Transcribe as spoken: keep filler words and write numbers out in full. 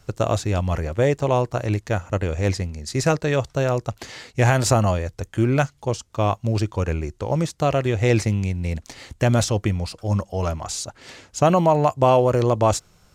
tätä asiaa Maria Veitolalta, eli Radio Helsingin sisältöjohtajalta, ja hän sanoi, että kyllä, koska Muusikoiden liitto omistaa Radio Helsingin, niin tämä sopimus on olemassa. Sanomalla Bauerilla vasta